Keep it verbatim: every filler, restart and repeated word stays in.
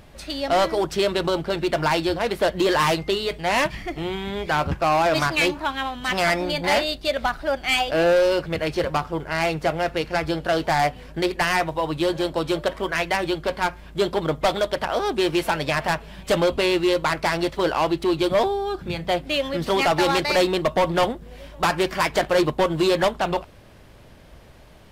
เออกูเทียมไปเบิ่มเคยไปทำลายยังให้ไปเสิร์ฟดีลายตีนะอืมดาวก็อยมาดิงานเมียนไอเจดบักลุนไอเออเมียนไอเจดบักลุนไอจังไงไปคลายยังเตยแต่นี่ได้บอกว่ายังยังก็ยังกัดลุนไอได้ยังกัดท่ายังกลมรำเปิงแล้วกัดท่าเออเวียเวียสันยาท่าจะมือเปเวียบานกลางยังถือเอาไปช่วยยังโอ้เมียนเตยสู้แต่เวียเมียนไปเมียนแบบปนน้องบาดเวียคลายจัดไปแบบปนเวียน้องตามนก